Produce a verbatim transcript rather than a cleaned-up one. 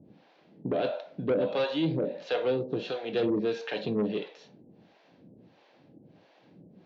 But the apology had several social media users scratching their heads.